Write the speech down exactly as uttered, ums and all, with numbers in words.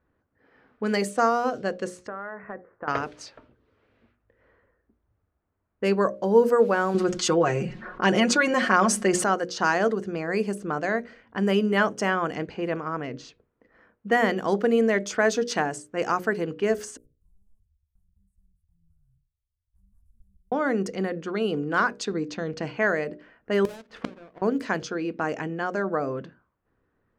When they saw that the star had stopped, they were overwhelmed with joy. On entering the house, they saw the child with Mary, his mother, and they knelt down and paid him homage. Then, opening their treasure chests, they offered him gifts. Warned in a dream not to return to Herod, they left for their own country by another road.